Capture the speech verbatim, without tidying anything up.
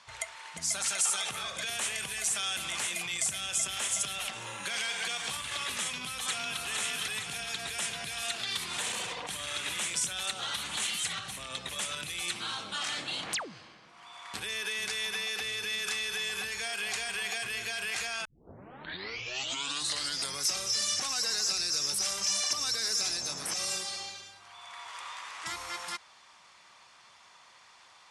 सा सा सा ग ग रे रे सा नि नि नि सा सा सा ग ग ग प प म म ग रे रे ग ग ग प नि सा म प नि रे रे रे रे रे रे रे रे रे ग रे ग रे ग रे ग रे ग